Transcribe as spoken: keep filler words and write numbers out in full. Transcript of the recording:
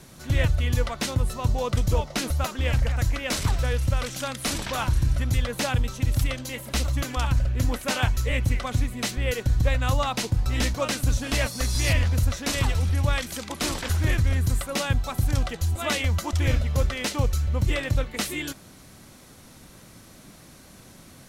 Клетки или в окно на свободу, доп плюс таблетка. Так резко дает второй шанс судьба. Дембель из армии, через семь месяцев тюрьма. И мусора эти по жизни звери. Дай на лапу или годы за железной двери. Без сожаления убиваемся бутылкой стырка и засылаем посылки своим в бутырки. Годы идут, но в деле только сильно.